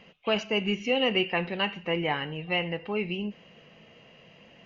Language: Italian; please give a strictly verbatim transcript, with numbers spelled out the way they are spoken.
Questa edizione dei campionati italiani venne poi vinta